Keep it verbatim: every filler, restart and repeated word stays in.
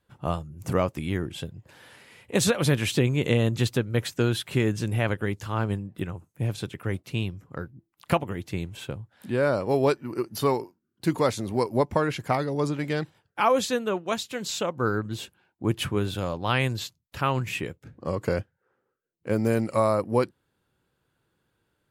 um, throughout the years. And, and so that was interesting. And just to mix those kids and have a great time and, you know, have such a great team or a couple great teams. So, yeah. Well, what, so two questions. What, what part of Chicago was it again? I was in the western suburbs, which was uh, Lyons Township. Okay. And then uh, what